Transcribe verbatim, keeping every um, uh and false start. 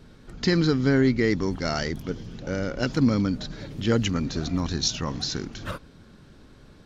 Tim's a very gable guy, but uh, at the moment, judgment is not his strong suit.